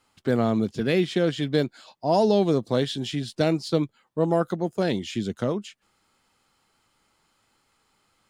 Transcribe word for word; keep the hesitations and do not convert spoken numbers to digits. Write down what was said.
been on the Today Show. She's been all over the place, and she's done some remarkable things. She's a coach.